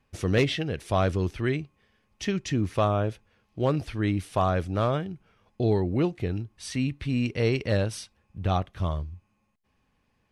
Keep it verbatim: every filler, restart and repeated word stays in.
Information at five oh three, two two five, one three five nine or wilkin c p a s dot com.